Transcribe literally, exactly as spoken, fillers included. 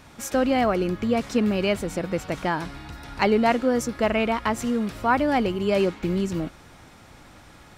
Historia de valentía que merece ser destacada. A lo largo de su carrera ha sido un faro de alegría y optimismo.